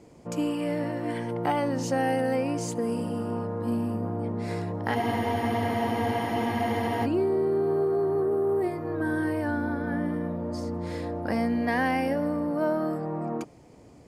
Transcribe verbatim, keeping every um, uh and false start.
Dear, as I lay sleeping, I had you in my arms when I